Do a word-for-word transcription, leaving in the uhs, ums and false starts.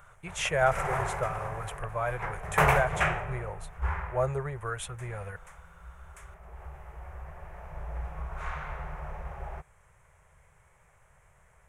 Each shaft of the style was provided with two ratchet wheels, one the reverse of the other.